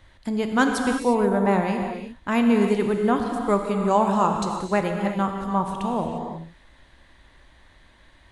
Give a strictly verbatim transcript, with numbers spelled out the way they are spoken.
And yet months before we were married, I knew that it would not have broken your heart if the wedding had not come off at all.